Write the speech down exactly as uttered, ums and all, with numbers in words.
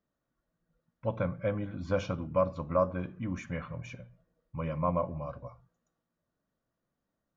"Potem Emil zeszedł bardzo blady i uśmiechnął się: Moja mama umarła."